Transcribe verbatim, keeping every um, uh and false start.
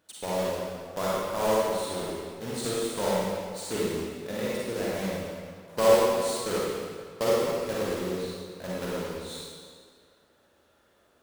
swallowed by a powerful swoop, in so strong, steady, and into the hand, flow of the spirit, both of Eloise and Lilius.